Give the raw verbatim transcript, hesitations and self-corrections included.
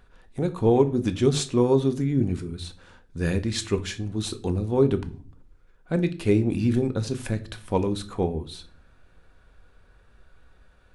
In accord with the just laws of the universe, their destruction was unavoidable, and it came even as effect follows cause.